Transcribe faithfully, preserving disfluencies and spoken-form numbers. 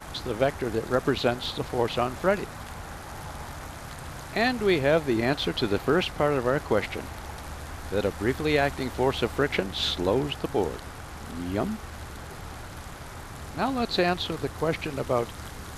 It's the vector that represents the force on Freddie. And we have the answer to the first part of our question, that a briefly acting force of friction slows the board. Yum. Now let's answer the question about